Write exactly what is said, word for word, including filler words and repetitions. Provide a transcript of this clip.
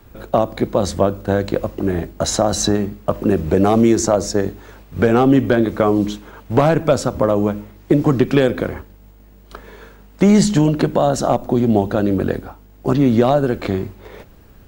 आपके पास वक्त है कि अपने असासे, अपने बेनामी असासे, बेनामी बैंक अकाउंट्स, बाहर पैसा पड़ा हुआ है, इनको डिक्लेयर करें। तीस जून के पास आपको ये मौका नहीं मिलेगा। और ये याद रखें